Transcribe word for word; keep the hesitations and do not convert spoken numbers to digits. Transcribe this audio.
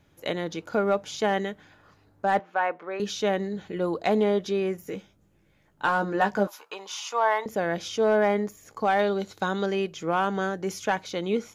energy, corruption, bad vibration, low energies, um, lack of insurance or assurance, quarrel with family, drama, distraction. You